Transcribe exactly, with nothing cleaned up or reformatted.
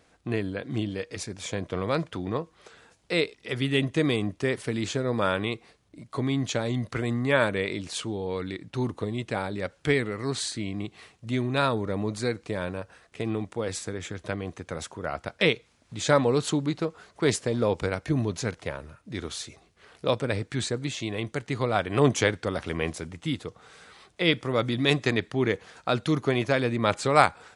nel millesettecentonovantuno, e evidentemente Felice Romani comincia a impregnare il suo Turco in Italia per Rossini di un'aura mozartiana che non può essere certamente trascurata. E, diciamolo subito, questa è l'opera più mozartiana di Rossini, l'opera che più si avvicina, in particolare non certo alla Clemenza di Tito, e probabilmente neppure al Turco in Italia di Mazzolà,